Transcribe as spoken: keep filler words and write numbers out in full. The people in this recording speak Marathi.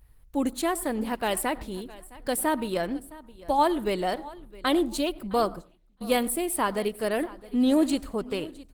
पुढच्या संध्याकाळसाठी कसाबियन, पॉल वेलर आणि जेक बग यांचे सादरीकरण नियोजित होते.